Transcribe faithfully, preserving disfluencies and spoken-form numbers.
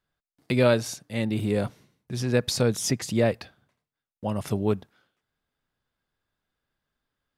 Hey guys, Andy here. This is episode sixty-eight, One Off the Wood.